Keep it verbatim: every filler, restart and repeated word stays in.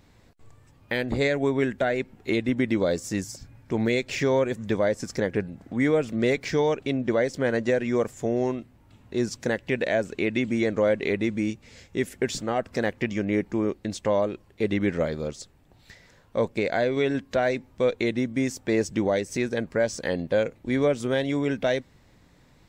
And here we will type A D B devices to make sure if device is connected. Viewers, make sure in device manager your phone is connected as A D B, Android A D B. If it's not connected, you need to install A D B drivers. Okay, I will type uh, A D B space devices and press enter. Viewers, when you will type